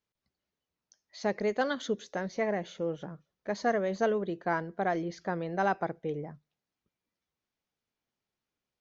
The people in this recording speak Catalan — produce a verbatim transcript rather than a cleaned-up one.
Secreta una substància greixosa que serveix de lubricant per al lliscament de la parpella.